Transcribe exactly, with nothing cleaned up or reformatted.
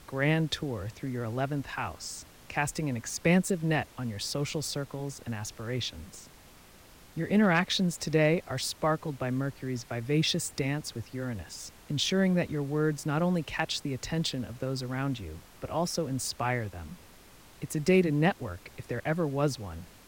grand tour through your eleventh house, casting an expansive net on your social circles and aspirations. Your interactions today are sparkled by Mercury's vivacious dance with Uranus, ensuring that your words not only catch the attention of those around you, but also inspire them. It's a day to network if there ever was one,